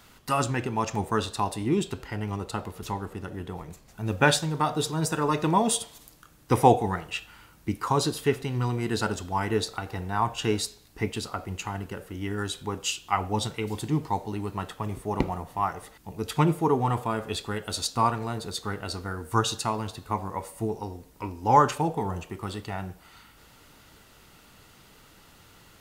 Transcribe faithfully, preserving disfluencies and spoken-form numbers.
does make it much more versatile to use depending on the type of photography that you're doing. And the best thing about this lens that I like the most, the focal range. Because it's fifteen millimeters at its widest, I can now chase pictures I've been trying to get for years, which I wasn't able to do properly with my twenty-four to one oh five. Well, the twenty-four to one oh five is great as a starting lens. It's great as a very versatile lens to cover a full, a, a large focal range, because it can